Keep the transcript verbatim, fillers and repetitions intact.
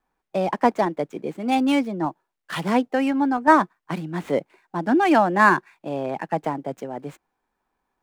えー赤ちゃんたちですね、乳児の課題というものがあります。まあ、どのような、えー赤ちゃんたちはです